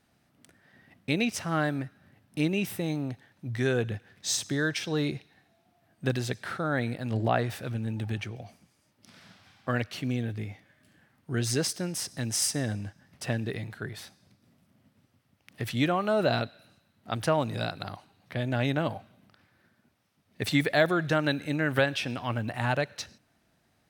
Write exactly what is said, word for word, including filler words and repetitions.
Anytime anything good spiritually that is occurring in the life of an individual or in a community, resistance and sin tend to increase. If you don't know that, I'm telling you that now, okay? Now you know. If you've ever done an intervention on an addict,